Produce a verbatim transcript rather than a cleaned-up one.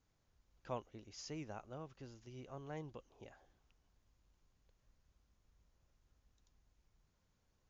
Can't really see that though because of the online button here.